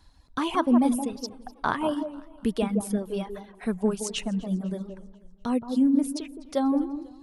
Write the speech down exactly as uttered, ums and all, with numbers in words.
I have a message. I... began Sylvia, her voice trembling a little. Are you Mister Stone?